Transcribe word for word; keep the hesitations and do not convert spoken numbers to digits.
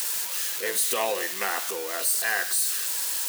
Installing Mac O S X.